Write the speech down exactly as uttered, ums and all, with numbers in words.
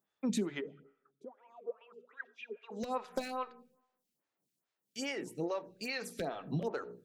to here. Love found is, the love is found. Mother